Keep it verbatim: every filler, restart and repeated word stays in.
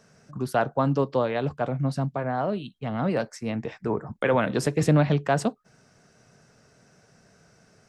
cruzar cuando todavía los carros no se han parado y, y han habido accidentes duros. Pero bueno, yo sé que ese no es el caso.